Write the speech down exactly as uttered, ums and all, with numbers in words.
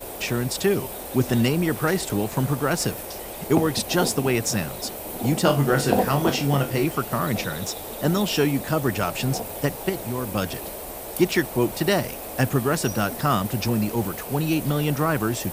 insurance too, with the Name Your Price tool from Progressive. It works just the way it sounds. You tell Progressive how much you want to pay for car insurance, and they'll show you coverage options that fit your budget. Get your quote today at Progressive dot com to join the over twenty-eight million drivers who